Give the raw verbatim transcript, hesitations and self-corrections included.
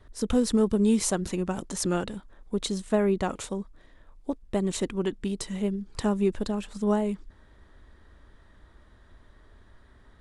Suppose Milburn knew something about this murder, which is very doubtful. What benefit would it be to him to have you put out of the way?